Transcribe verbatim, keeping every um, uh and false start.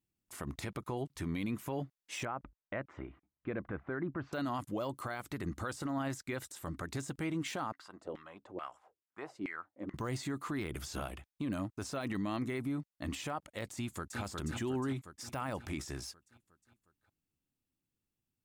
From typical to meaningful, shop Etsy. Get up to thirty percent off well-crafted and personalized gifts from participating shops until May twelfth. This year, embrace your creative side. You know, the side your mom gave you. And shop Etsy for custom jewelry, style pieces,